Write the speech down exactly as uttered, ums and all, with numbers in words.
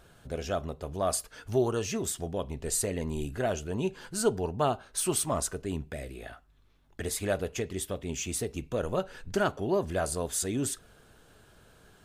Държавната власт въоръжил свободните селяни и граждани за борба с Османската империя. През хиляда четиристотин шейсет и първа Дракула влязъл в съюз